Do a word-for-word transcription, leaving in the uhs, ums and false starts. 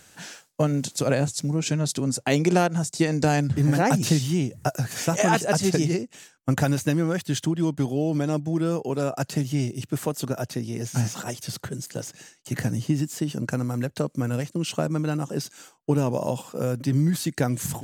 Und zuallererst, Smudo, schön, dass du uns eingeladen hast hier in dein in mein Atelier. Sag mal nicht Atelier. Atelier. Man kann es nennen, wie man möchte. Studio, Büro, Männerbude oder Atelier. Ich bevorzuge Atelier. Es ist das Reich des Künstlers. Hier kann ich, hier sitze ich und kann an meinem Laptop meine Rechnung schreiben, wenn mir danach ist. Oder aber auch äh, den Müßiggang